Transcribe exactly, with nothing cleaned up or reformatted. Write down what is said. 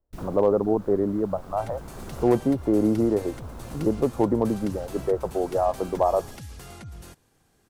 मतलब अगर वो तेरे लिए बनना है तो वो चीज़ तेरी ही रहेगी। ये तो छोटी मोटी चीज़ें हैं कि ब्रेकअप हो गया फिर दोबारा